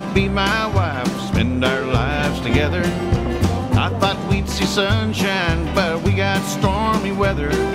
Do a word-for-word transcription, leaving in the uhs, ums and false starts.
Be my wife, spend our lives together. I thought we'd see sunshine, but we got stormy weather.